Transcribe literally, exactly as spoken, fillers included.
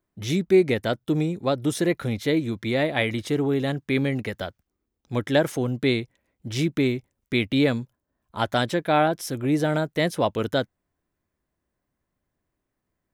जी पे घेतात तुमी वा दुसरे खंयचेय यू.पी.आय. आय.डी.चेर वयल्यान पेमेंट घेतात. म्हटल्यार फोन पे, जी पे, पेटीएम, आतांच्या काळांत सगळीं जाणां तेंच वापरतात.